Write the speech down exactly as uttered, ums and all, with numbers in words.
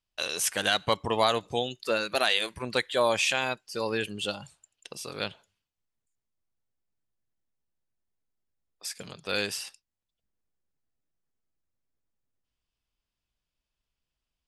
Ah, se calhar para provar o ponto. ah, Espera aí, eu pergunto aqui ao chat, ele diz-me já. Estás a ver? Basicamente é isso.